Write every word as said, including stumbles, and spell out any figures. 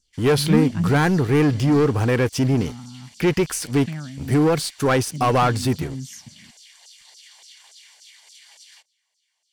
यसले grand rail Dior भनेर चिनिने critics Wick viewers choice award जित्यो।